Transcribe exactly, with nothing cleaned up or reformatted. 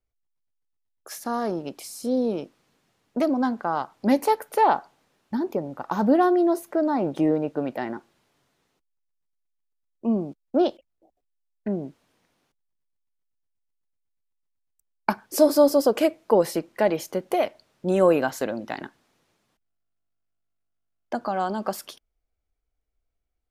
臭いし、でもなんかめちゃくちゃ、なんていうのか、脂身の少ない牛肉みたいな、うん、に、うん、あ、そうそうそうそう、結構しっかりしてて匂いがするみたいな。だからなんか好き、